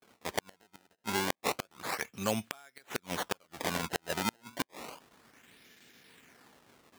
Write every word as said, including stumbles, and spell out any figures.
Lui disse: non paga se non sta radicamente agli alimenti.